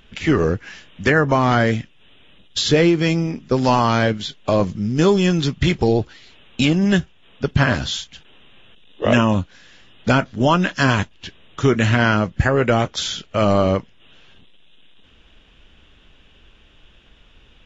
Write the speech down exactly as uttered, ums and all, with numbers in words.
cure, thereby saving the lives of millions of people in the past. Right. Now, that one act could have paradox uh